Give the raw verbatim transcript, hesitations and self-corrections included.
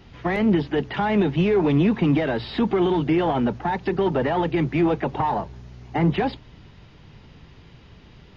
Friend, is the time of year when you can get a super little deal on the practical but elegant Buick Apollo. And just